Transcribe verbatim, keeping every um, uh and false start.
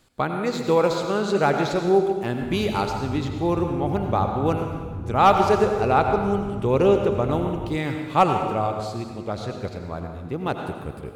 پننِس دورس منٛز راجیہ سبھُک ایم پی آسنہٕ وِزِ کوٚر موہن بابوَن درٛاگ زدٕ علاقن ہُنٛد دورٕ تہٕ بنووُن کینٛہہ حل درٛاگ سۭتۍ مُتٲثِر گژھن والٮ۪ن ہٕنٛدِ مدتہٕ خٲطرٕ۔